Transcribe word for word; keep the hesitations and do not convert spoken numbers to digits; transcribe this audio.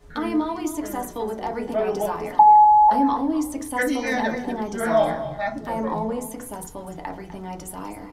I am always successful with everything I desire. I am always successful with everything I desire. I am always successful with everything I desire.